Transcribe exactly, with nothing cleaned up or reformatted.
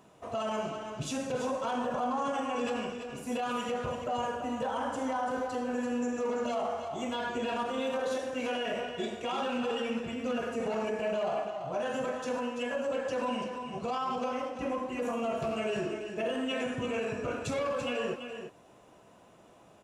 കാരണം വിശുദ്ധ ഖുർആന്റെ പ്രമാണങ്ങളിലും ഇസ്ലാമിക പ്രസ്ഥാനത്തിന്റെ ആശയാദർശങ്ങളിലും നിന്നുകൊണ്ട് ഈ നാട്ടിലെ മതേതര ശക്തികളെ ഇക്കാലം വരെയും പിന്തുണച്ചു പോന്നിട്ടുണ്ട്. വലതുപക്ഷവും ഇടതുപക്ഷവും മുഖാമുഖം ഏറ്റുമുട്ടിയ സന്ദർഭങ്ങളിൽ, തെരഞ്ഞെടുപ്പുകളിൽ, പ്രക്ഷോഭങ്ങളിൽ